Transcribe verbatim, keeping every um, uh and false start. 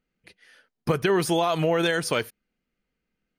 but there was a lot more there, so I